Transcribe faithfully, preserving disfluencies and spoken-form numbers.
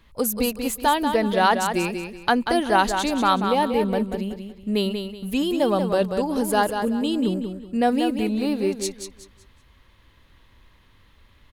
Uzbekistan ਗਣਰਾਜ ਦੇ ਅੰਤਰਰਾਸ਼ਟਰੀ ਮਾਮਲਿਆਂ ਦੇ ਮੰਤਰੀ ਨੇ ਵੀਹ ਨਵੰਬਰ ਦੋ ਹਜ਼ਾਰ ਉੱਨੀ ਨੂੰ ਨਵੀਂ ਦਿੱਲੀ ਵਿੱਚ